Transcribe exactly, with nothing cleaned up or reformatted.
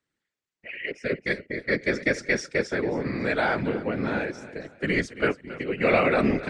Es que, que, que, que, que, que, que según era muy buena este, actriz, pero digo, yo la verdad nunca